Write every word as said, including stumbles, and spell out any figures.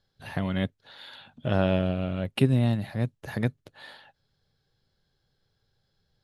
الحيوانات. آه كده يعني، حاجات حاجات.